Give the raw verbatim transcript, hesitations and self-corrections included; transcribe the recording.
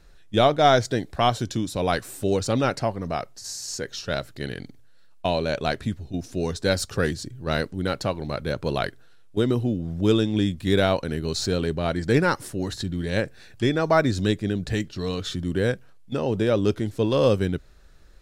Y'all guys think prostitutes are like forced. I'm not talking about sex trafficking and all that, like people who force. That's crazy, right? We're not talking about that. But like women who willingly get out and they go sell their bodies, they're not forced to do that. They nobody's making them take drugs to do that. No, they are looking for love. And the